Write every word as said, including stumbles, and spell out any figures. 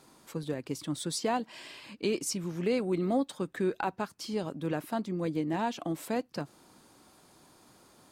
pose de la question sociale. Et si vous voulez, où il montre qu'à partir de la fin du Moyen-Âge, en fait,